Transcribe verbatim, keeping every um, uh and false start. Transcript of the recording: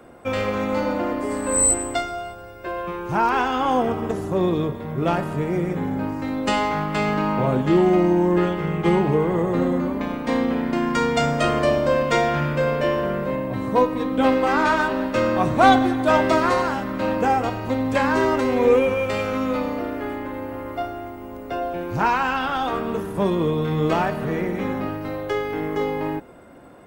How wonderful life is while you're in the world. I hope you don't mind, I hope you don't mind that I put down in words how wonderful life is.